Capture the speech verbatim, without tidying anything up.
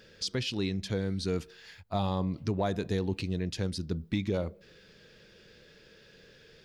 especially in terms of um, the way that they're looking at in terms of the bigger